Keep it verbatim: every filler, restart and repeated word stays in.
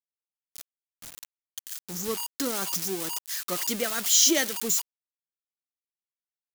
Вот так вот. Как тебя вообще допустить?